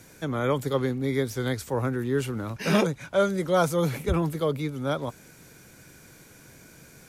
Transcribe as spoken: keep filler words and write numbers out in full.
I don't think I'll be making it to the next four hundred years from now. I don't think, I don't think glass, I don't think I'll keep them that long.